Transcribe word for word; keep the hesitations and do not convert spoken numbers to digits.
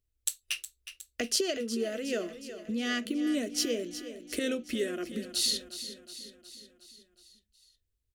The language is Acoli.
Acel i wi aryo nya ki mia acel kelo pyera abic.